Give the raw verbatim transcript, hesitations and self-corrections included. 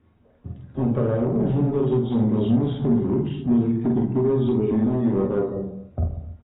En paral·lel és un dels exemples més coneguts de l'arquitectura isabelina i barroca.